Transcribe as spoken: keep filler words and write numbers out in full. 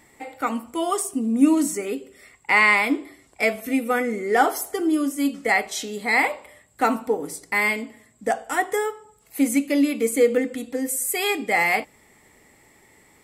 composed music and everyone loves the music that she had composed. And the other physically disabled people say that